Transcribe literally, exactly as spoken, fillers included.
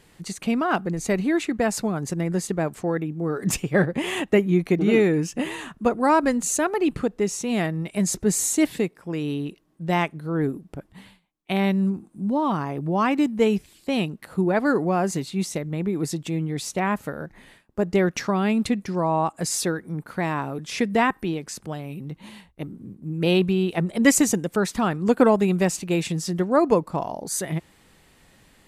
It just came up and it said, here's your best ones. And they listed about forty words here that you could mm-hmm. use. But Robin, somebody put this in, and specifically that group. And why? Why did they think, whoever it was, as you said, maybe it was a junior staffer, but they're trying to draw a certain crowd? Should that be explained? And maybe, and this isn't the first time. Look at all the investigations into robocalls.